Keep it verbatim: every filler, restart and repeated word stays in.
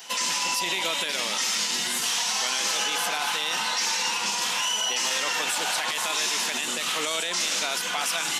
Chirigoteros, con estos disfraces de modelos con sus chaquetas de diferentes colores mientras pasan